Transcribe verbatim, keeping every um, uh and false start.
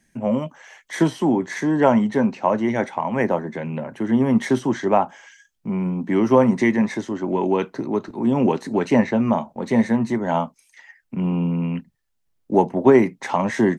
从吃素吃这样一阵调节一下肠胃倒是真的，就是因为你吃素食吧，嗯，比如说你这一阵吃素食，我我我我因为我我健身嘛，我健身基本上，嗯，我不会尝试